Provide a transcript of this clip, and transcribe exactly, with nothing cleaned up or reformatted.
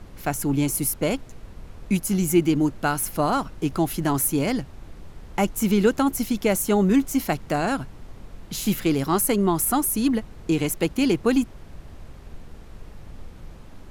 face aux liens suspects, utiliser des mots de passe forts et confidentiels, activer l'authentification multifacteur, chiffrer les renseignements sensibles et respecter les politiques.